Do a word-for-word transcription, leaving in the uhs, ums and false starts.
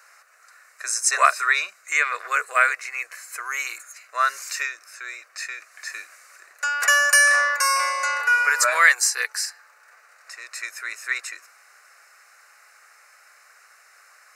Because it's in why? three. Yeah, but what? Why would you need three? One, two, three, two, two, three. But it's right. more in six. Two, two, three, three, two.